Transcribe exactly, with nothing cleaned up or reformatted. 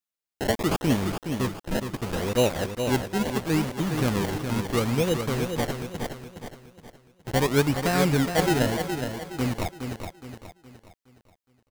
Such a thing is practicable at all would instantly degenerate into a military force, that it will be found in every